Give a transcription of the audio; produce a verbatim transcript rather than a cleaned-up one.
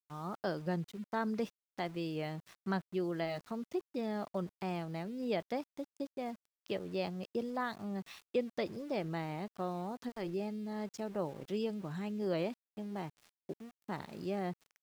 Nó ở gần trung tâm đi, tại vì, à, mặc dù là không thích, a, ồn ào náo nhiệt ấy, thích thích, a, kiểu dạng yên lặng, yên tĩnh để mà có thời gian, a, trao đổi riêng của hai người ấy, nhưng mà cũng phải, a